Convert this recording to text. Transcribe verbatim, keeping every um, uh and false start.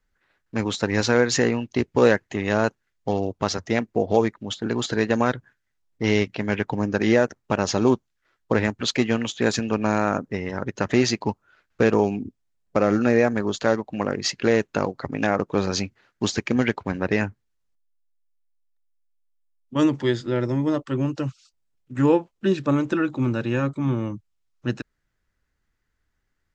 Me gustaría saber si hay un tipo de actividad o pasatiempo o hobby, como usted le gustaría llamar, eh, que me recomendaría para salud. Por ejemplo, es que yo no estoy haciendo nada de ahorita físico, pero mm, para darle una idea, me gusta algo como la bicicleta o caminar o cosas así. ¿Usted qué me recomendaría? Bueno, pues la verdad, muy buena pregunta. Yo principalmente le recomendaría como meter